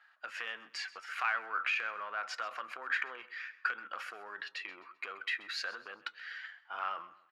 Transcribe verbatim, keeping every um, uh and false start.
event with fireworks show and all that stuff. Unfortunately, couldn't afford to go to said event. Um,